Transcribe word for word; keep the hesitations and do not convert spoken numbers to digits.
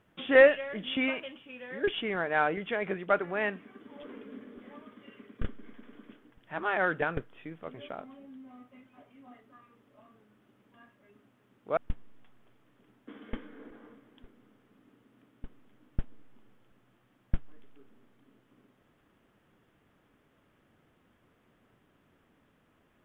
Shit, you're cheating. You're cheating right now. You're trying because you're about to win. How am I already down to two fucking shots? What?